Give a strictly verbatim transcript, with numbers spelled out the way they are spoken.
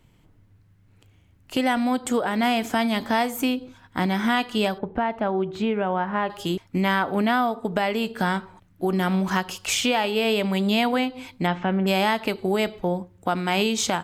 Kila mtu anayefanya kazi ana haki ya kupata ujira wa haki na unaokubalika, unamhakikishia yeye mwenyewe na familia yake kuwepo kwa maisha